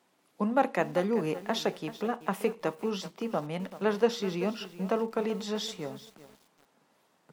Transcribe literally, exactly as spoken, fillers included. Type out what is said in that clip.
Un mercat de lloguer assequible afecta positivament les decisions de localització.